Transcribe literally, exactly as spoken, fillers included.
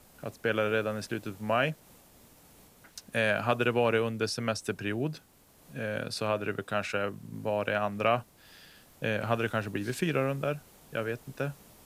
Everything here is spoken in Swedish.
att spela redan i slutet på maj. Eh, hade det varit under semesterperiod eh, så hade det väl kanske varit andra. Eh, hade det kanske blivit fyra runder? Jag vet inte.